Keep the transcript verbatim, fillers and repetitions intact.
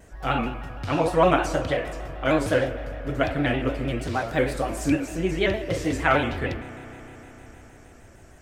Um, and whilst we're on that subject, I also would recommend looking into my post on synesthesia. This is how you can